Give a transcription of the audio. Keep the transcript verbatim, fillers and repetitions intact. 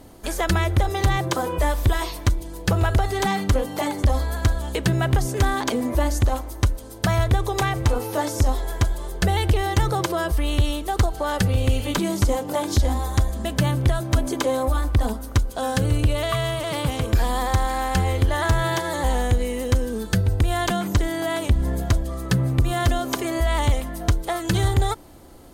Inside my tummy like butterfly, but my body like protector. You be my personal investor, my dog my professor. Make you no go for free, no go for free. Reduce your tension, make them talk what you they want talk. Oh yeah, I love you. Me I don't feel like, me I don't feel like, and you know.